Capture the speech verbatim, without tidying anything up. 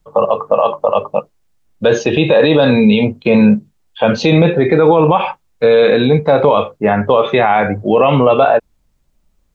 اكتر اكتر اكتر اكتر. بس في تقريبا يمكن خمسين متر كده جوه البحر، آه، اللي انت هتقف يعني تقف فيها عادي، ورمله بقى